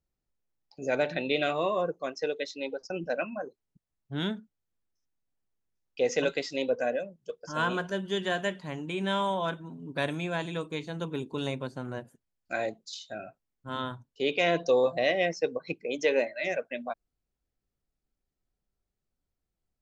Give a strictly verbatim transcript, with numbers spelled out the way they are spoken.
ज्यादा ठंडी ना हो। और कौन से लोकेशन नहीं पसंद, धर्म वाले? हम्म। कैसे लोकेशन नहीं बता रहे हो जो पसंद हाँ नहीं मतलब जो ज्यादा ठंडी ना हो और गर्मी वाली लोकेशन तो बिल्कुल नहीं पसंद है। है? अच्छा। हाँ। ठीक है, तो है ऐसे बड़ी कई जगह है ना यार अपने पास।